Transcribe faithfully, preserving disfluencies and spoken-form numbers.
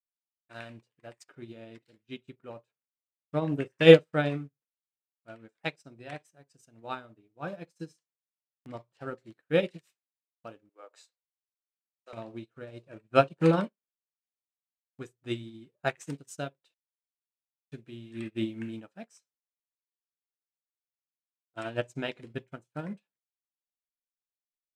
And let's create a ggplot from this data frame where we have x on the x-axis and y on the y-axis. Not terribly creative, but it works. So we create a vertical line with the x-intercept to be the mean of x. Uh, let's make it a bit transparent.